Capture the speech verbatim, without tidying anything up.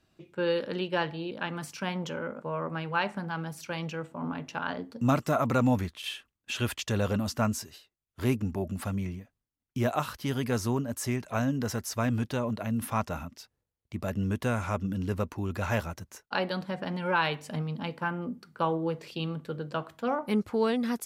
Legally, I'm a stranger for my wife and I'm a stranger for my child. Marta Abramowitsch, Schriftstellerin aus Danzig, Regenbogenfamilie. Ihr achtjähriger Sohn erzählt allen, dass er zwei Mütter und einen Vater hat. Die beiden Mütter haben in Liverpool geheiratet. I don't have any rights. I mean, I can't go with him to the doctor. In Polen hat